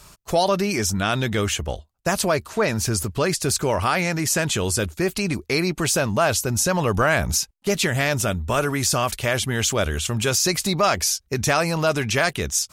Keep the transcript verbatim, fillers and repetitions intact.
Quality is non-negotiable. That's why Quince is the place to score high-end essentials at fifty to eighty percent less than similar brands. Get your hands on buttery soft cashmere sweaters from just sixty bucks, Italian leather jackets,